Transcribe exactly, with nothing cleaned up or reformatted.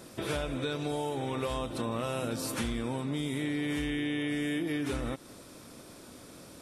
خد مولا تو هستی امیدم.